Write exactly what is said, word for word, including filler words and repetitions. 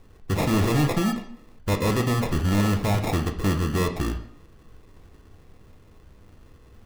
If there is any proof that evidence is manufactured to prove her guilty,